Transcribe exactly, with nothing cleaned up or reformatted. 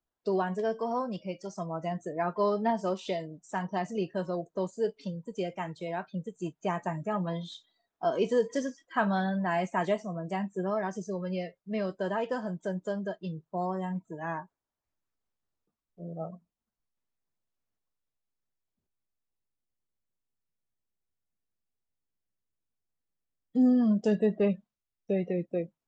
读完这个过后你可以做什么这样子，然后过后那时候选商科还是理科的时候都是凭自己的感觉，然后凭自己家长叫我们呃一直就是他们来 suggest 我们这样子咯，然后其实我们也没有得到一个很真正的 info 这样子啊。嗯，嗯，对对对对对对，